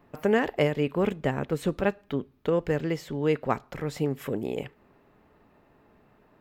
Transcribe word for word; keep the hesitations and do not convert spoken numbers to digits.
Bruckner è ricordato soprattutto per le sue quattro sinfonie.